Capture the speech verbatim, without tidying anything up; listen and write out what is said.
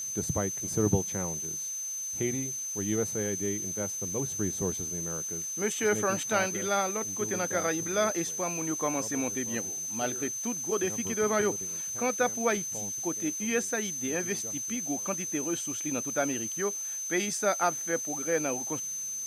despite considerable challenges. Haiti, where U S A I D invests the most resources in the Americas. Monsieur Feinstein dit là, l'autre côté dans Caraïbes là, espoir moun yo commence monter bien haut, malgré tout gros défi qui devant yo. Quant à pour Haïti, côté U S A I D investi pi gros quantité ressources li dans toute Amérique yo, pays ça a fait progrès dans reconstruction